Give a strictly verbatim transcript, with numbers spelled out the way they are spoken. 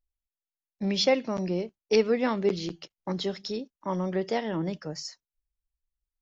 Michel Congué évolue en Belgique, en Turquie, en Angleterre et en Écosse.